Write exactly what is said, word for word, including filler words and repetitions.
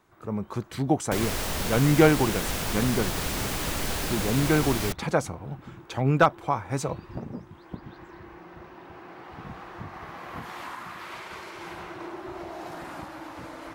그러면 그 두 곡 사이에 연결고리가 있어요. 연결고리. 그 연결고리를 찾아서 정답화해서